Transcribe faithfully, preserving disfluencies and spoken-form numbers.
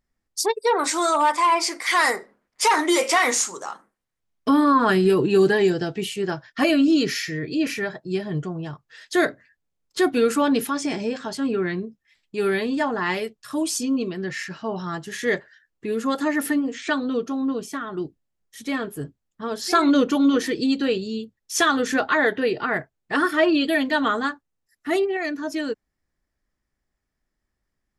所以这么说的话，他还是看战略战术的。啊，有有的有的必须的，还有意识，意识也很重要。就是就比如说你发现，哎，好像有人有人要来偷袭你们的时候，哈，就是比如说他是分上路、中路、下路是这样子，然后上路、中路是一对一，下路是二对二，然后还有一个人干嘛呢？还有一个人他就